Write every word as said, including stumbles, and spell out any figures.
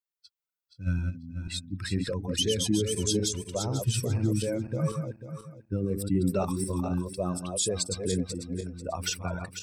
Uh, die begint ook om zes uur, van zes tot twaalf is voor hem een werkdag. Dan heeft hij een dag van uh, twaalf tot zes, daar plant hij de afspraak.